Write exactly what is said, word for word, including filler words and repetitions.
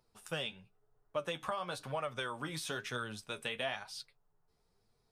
thing, but they promised one of their researchers that they'd ask.